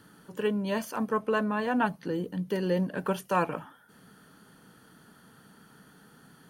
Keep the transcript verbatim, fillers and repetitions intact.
O driniaeth am broblemau anadlu yn dilyn y gwrthdaro.